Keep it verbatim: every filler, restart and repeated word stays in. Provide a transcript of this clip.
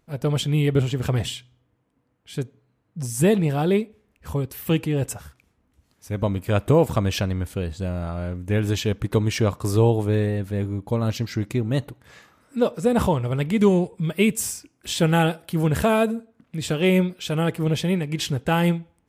התאום השני יהיה ב-שלושים וחמש. שזה נראה לי יכול להיות פריקי רצח. זה במקרה הטוב חמש שנים הפרש. ההבדל זה שפתאום מישהו יחזור וכל האנשים שהוא הכיר מתו. לא, זה נכון, אבל נגיד הוא מאיץ שנה לכיוון אחד, נשארים שנה לכיוון השני, נגיד שנתיים,